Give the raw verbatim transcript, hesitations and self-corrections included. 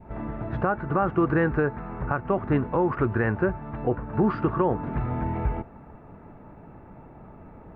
start dwars door Drenthe haar tocht in oostelijk Drenthe op woeste grond.